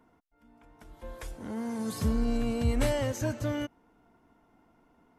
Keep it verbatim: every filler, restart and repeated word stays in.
सीने से तुम